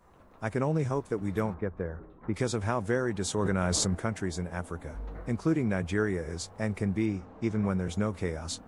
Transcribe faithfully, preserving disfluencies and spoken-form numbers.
I can only hope that we don't get there, because of how very disorganized some countries in Africa, including Nigeria, is, and can be, even when there's no chaos.